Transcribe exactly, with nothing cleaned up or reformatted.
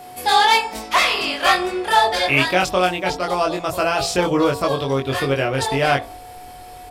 Ikastolan ikastutako baldin bazara seguru ezagutuko dituzu bere abestiak.